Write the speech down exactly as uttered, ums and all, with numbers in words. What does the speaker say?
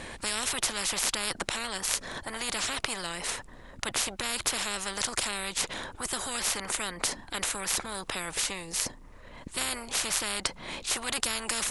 They offered to let her stay at the palace and lead a happy life, but she begged to have a little carriage with a horse in front and for a small pair of shoes. Then, she said, she would again go